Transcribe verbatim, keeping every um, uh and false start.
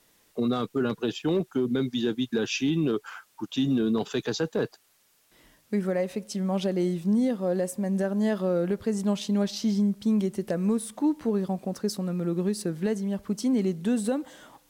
on a un peu l'impression que même vis-à-vis de la Chine, Poutine n'en fait qu'à sa tête. Oui, voilà, effectivement, j'allais y venir. La semaine dernière, le président chinois Xi Jinping était à Moscou pour y rencontrer son homologue russe Vladimir Poutine et les deux hommes